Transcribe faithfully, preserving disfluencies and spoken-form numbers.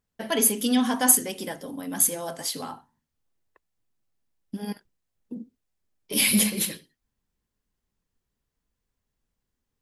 やっぱり責任を果たすべきだと思いますよ、私は。うん。いやいやいや。